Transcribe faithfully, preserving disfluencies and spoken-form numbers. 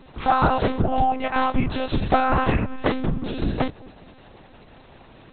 California, I'll be just fine.